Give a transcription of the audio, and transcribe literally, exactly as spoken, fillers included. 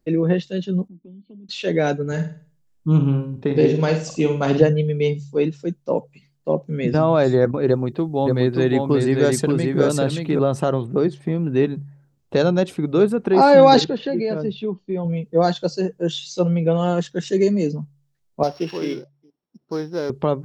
Ele, o restante eu não, eu não sou muito chegado, né? Uhum, Vejo entendi. mais filme, mais de anime mesmo. Foi, ele foi top. Top mesmo. Não, ele é, ele é muito bom Ele é mesmo. muito Ele, bom mesmo. inclusive, Ele, se eu não me inclusive, se engano, eu não me acho que engano. lançaram os dois filmes dele. Até na Netflix, dois ou três Ah, eu filmes acho dele que eu cheguei a publicados. assistir o filme. Eu acho que, eu assi- eu- se eu não me engano, eu acho que eu cheguei mesmo. Eu Pois, assisti. pois é, pra